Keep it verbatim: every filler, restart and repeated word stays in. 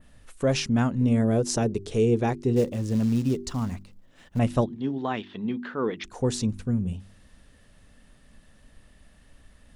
Fresh mountain air outside the cave acted as an immediate tonic, and I felt new life and new courage coursing through me.